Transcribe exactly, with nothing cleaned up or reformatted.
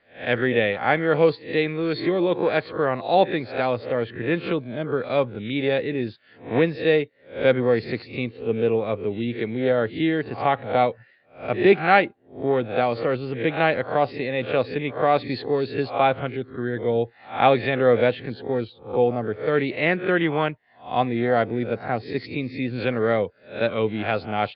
every day. I'm your host, Dane Lewis, your local expert on all things Dallas Stars, credentialed member of the media. It is Wednesday, February sixteenth, the middle of the week, and we are here to talk about a big night for the Dallas Stars. It was a big night across the N H L. Sidney Crosby scores his five hundredth career goal. Alexander Ovechkin scores goal number thirty and thirty-one on the year. I believe that's now sixteen seasons in a row that Ovi has notched